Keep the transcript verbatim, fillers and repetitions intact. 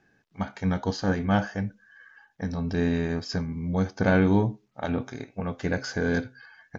más que una cosa de imagen, en donde se muestra algo a lo que uno quiere acceder.